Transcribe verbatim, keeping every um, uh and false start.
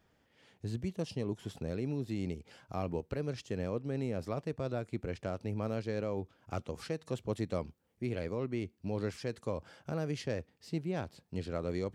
Zbytočne luxusné limuzíny alebo premrštené odmeny a zlaté padáky pre štátnych manažérov a to všetko s pocitom. Vyhraj voľby, môžeš všetko a navyše si viac než radový občan.